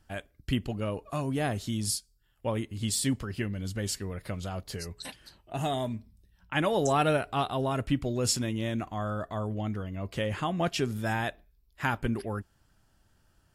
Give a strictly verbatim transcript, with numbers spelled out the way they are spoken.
people go, oh yeah, he's well, he, he's superhuman is basically what it comes out to. Um, I know a lot of a, a lot of people listening in are are wondering, okay, how much of that happened or